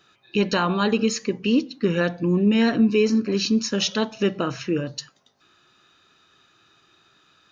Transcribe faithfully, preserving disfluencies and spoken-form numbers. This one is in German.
Ihr damaliges Gebiet gehört nunmehr im Wesentlichen zur Stadt Wipperfürth.